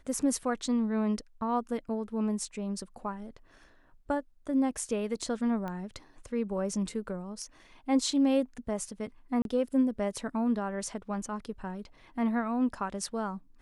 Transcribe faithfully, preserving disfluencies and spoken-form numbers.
This misfortune ruined all the old woman's dreams of quiet. But the next day the children arrived, three boys and two girls, and she made the best of it and gave them the beds her own daughters had once occupied, and her own cot as well.